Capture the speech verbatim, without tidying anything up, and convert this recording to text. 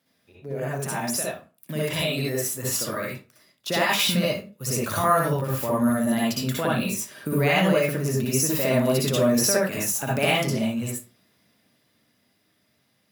we don't have the time, so let me paint you this, this story. Jack Schmidt was a carnival performer in the nineteen twenties who ran away from his abusive family to join the circus, abandoning his